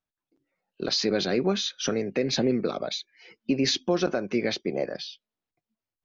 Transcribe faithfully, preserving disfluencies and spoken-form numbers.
Les seves aigües són intensament blaves i disposa d'antigues pinedes.